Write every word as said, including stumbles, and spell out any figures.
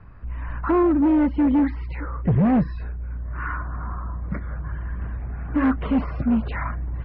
Hold me as you used to. Yes. Now kiss me, John.